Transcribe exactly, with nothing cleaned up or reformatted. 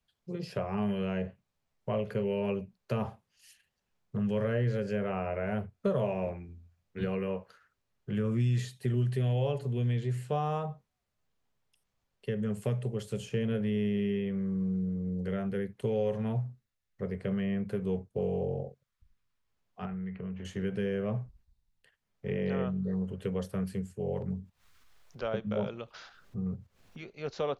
Diciamo, dai, qualche volta. Non vorrei esagerare, eh, però li ho, li ho- li ho visti l'ultima volta due mesi fa che abbiamo fatto questa cena di mm, grande ritorno, praticamente dopo anni che non ci si vedeva e Ah, andiamo tutti abbastanza in forma. dai, Però, bello. mm, Io, io ho la